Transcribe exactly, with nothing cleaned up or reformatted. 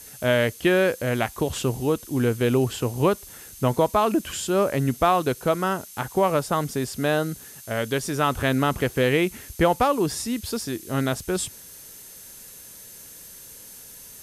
euh, que euh, la course sur route ou le vélo sur route. Donc, on parle de tout ça. Elle nous parle de comment, à quoi ressemblent ses semaines, euh, de ses entraînements préférés. Puis on parle aussi, puis ça, c'est un aspect